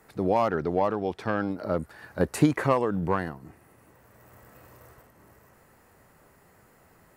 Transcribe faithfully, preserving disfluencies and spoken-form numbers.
the water, the water will turn a, a tea-colored brown.